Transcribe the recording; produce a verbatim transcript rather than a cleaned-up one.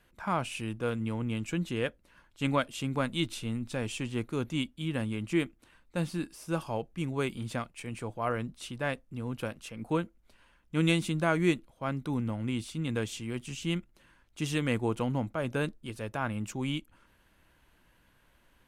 踏实的牛年春节。尽管新冠疫情在世界各地依然严峻，但是丝毫并未影响全球华人期待扭转乾坤。牛年行大运，欢度农历新年的喜悦之心。其实美国总统拜登也在大年初一